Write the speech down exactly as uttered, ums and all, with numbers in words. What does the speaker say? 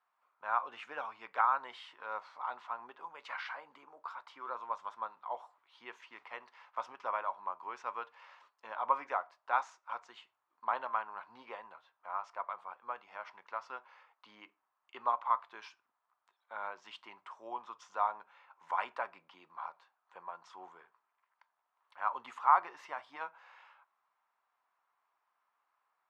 Ja, und ich will auch hier gar nicht äh, anfangen mit irgendwelcher Scheindemokratie oder sowas, was man auch hier viel kennt, was mittlerweile auch immer größer wird. Äh, aber wie gesagt, das hat sich meiner Meinung nach nie geändert. Ja, es gab einfach immer die herrschende Klasse, die immer praktisch äh, sich den Thron sozusagen weitergegeben hat, wenn man es so will. Ja, und die Frage ist ja hier,